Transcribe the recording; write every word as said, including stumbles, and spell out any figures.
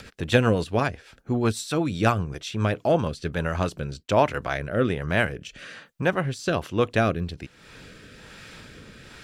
the general's wife, who was so young that she might almost have been her husband's daughter by an earlier marriage, never herself looked out into the